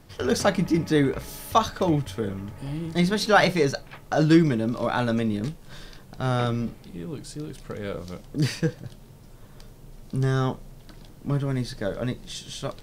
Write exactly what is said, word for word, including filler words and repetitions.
It looks like it didn't do fuck all to him. Yeah, especially like if it is aluminum or aluminium. Um, he looks, he looks pretty out of it. Now, where do I need to go? I need. Sh sh